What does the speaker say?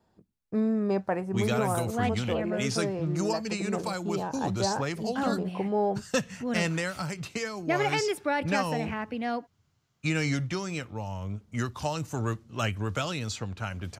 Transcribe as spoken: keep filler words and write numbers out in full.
Mm, Me parece We muy gotta go loable for como todo unity. el And he's uso like, de you la want me to unify with tecnología who? The allá y slaveholder? también como Bueno. And their idea Now I'm gonna end was, this broadcast on a no, happy note. you know, you're doing it wrong. You're calling for re- like rebellions from time to time.